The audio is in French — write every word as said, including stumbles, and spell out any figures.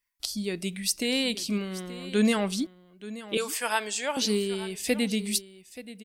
qui dégustaient et qui m'ont donné envie. Et au fur et à mesure, j'ai fait des dégustations